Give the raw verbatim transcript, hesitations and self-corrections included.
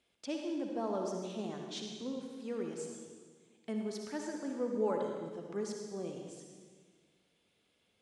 Taking the bellows in hand, she blew furiously, and was presently rewarded with a brisk blaze.